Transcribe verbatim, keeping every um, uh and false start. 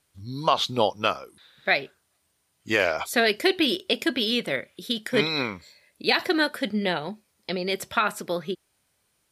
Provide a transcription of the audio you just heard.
must not know. Right. Yeah. So it could be, it could be either. He could, mm. Yakumo could know. I mean, it's possible he